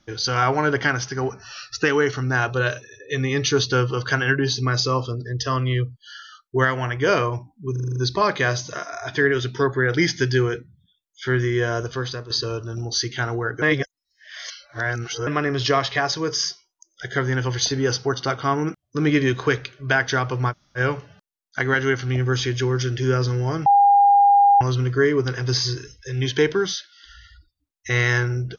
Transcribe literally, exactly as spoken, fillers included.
So I wanted to kind of stick away, stay away from that, but in the interest of, of kind of introducing myself and, and telling you where I want to go with this podcast, I figured it was appropriate at least to do it for the uh, the first episode, and then we'll see kind of where it goes. All right, so my name is Josh Kasowitz. I cover the N F L for C B S Sports dot com. Let me give you a quick backdrop of my bio. I graduated from the University of Georgia in two thousand one, journalism degree with an emphasis in newspapers. And